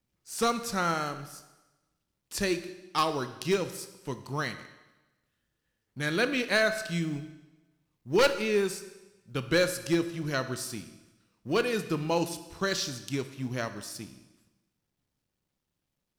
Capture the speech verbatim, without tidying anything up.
sometimes take our gifts for granted. Now, let me ask you, what is the best gift you have received? What is the most precious gift you have received?